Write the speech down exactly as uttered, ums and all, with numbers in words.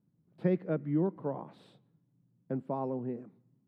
Take up your cross and follow him.